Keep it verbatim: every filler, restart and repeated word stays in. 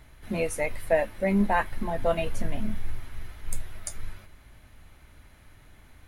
music for Bring Back My Bonnie to Me.